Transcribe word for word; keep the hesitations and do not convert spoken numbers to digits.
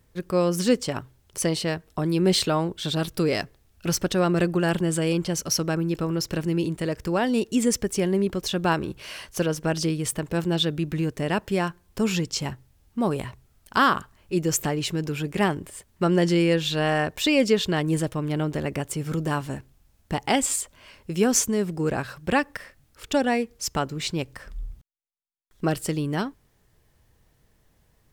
tylko z życia. W sensie oni myślą, że żartuję. Rozpoczęłam regularne zajęcia z osobami niepełnosprawnymi intelektualnie i ze specjalnymi potrzebami. Coraz bardziej jestem pewna, że biblioterapia to życie. Moje. A, i dostaliśmy duży grant. Mam nadzieję, że przyjedziesz na niezapomnianą delegację w Rudawy. P S. Wiosny w górach brak. Wczoraj spadł śnieg. Marcelina.